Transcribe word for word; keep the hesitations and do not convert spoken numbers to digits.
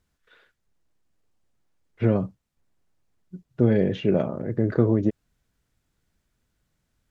是吧？对，是的，跟客户接。